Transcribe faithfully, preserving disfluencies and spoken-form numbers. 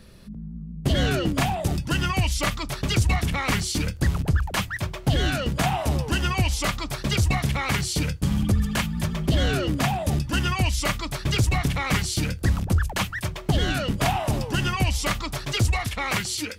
Yeah, bring it on, sucker. This my kind of shit. Yeah, bring it on, sucker. This my kind of shit. Yeah, bring it on, sucker. This my kind of shit. Yeah, bring it on, sucker. This my kind of shit.